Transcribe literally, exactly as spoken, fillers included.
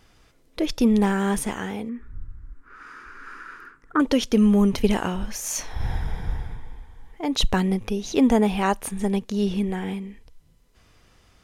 durch die Nase ein und durch den Mund wieder aus. Entspanne dich in deine Herzensenergie hinein.